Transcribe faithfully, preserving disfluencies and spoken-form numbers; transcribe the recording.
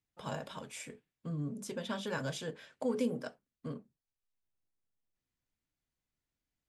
跑来跑去。嗯，基本上这两个是固定的。嗯。